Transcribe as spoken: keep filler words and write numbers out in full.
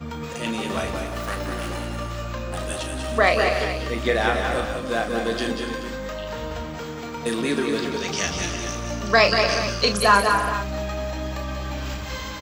any like religion. Right. right. They get out of that religion. They leave the religion, but they can't leave it. Right. Right. Exactly.